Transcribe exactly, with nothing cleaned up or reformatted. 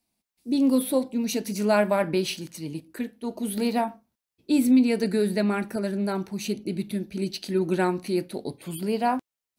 Bingo Soft yumuşatıcılar var beş litrelik kırk dokuz lira. İzmir ya da Gözde markalarından poşetli bütün piliç kilogram fiyatı otuz lira.